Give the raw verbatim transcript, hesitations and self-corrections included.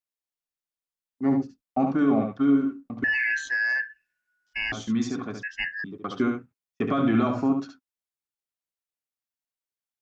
Donc, on peut on peut on peut assumer cette responsabilité parce que c'est pas de leur faute.